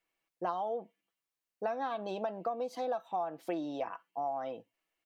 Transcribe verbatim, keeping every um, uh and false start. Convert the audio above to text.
แล้วแล้วงานนี้มันก็ไม่ใช่ละครฟรีอ่ะออย